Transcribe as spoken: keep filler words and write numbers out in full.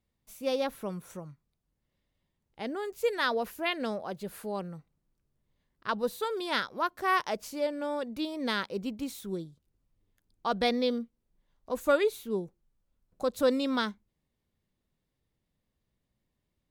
aseɛ yɛ frɔmfrɔm. Ɛno nti na wɔfrɛ no Ɔgyefoɔ no. Abosome a waka akyire no din na ɛdidi soɔ yi: Ɔbɛnem, Oforisuo, Kotonima.